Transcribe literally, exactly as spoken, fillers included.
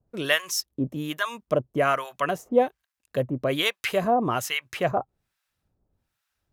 lens इतीदं प्रत्यारोपणस्य कतिपयेभ्यः मासेभ्यः